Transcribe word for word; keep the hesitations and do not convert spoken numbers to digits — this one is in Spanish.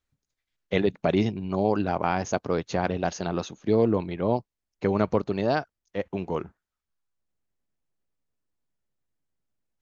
El París no la va a desaprovechar. El Arsenal lo sufrió, lo miró. Que una oportunidad, eh, un gol.